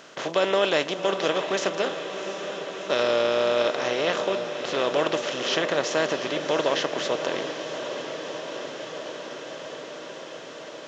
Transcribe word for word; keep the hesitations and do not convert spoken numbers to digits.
المفروض بقى ان هو اللي هيجيب برضه درجات كويسه في ده آه هياخد برضه في الشركه نفسها تدريب برضه عشر كورسات تقريبا.